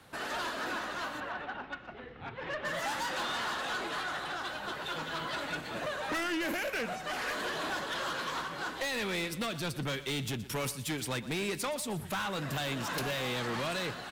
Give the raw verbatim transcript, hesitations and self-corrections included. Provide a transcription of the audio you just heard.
Where are you headed? Anyway, it's not just about aged prostitutes like me, it's also Valentine's today, everybody.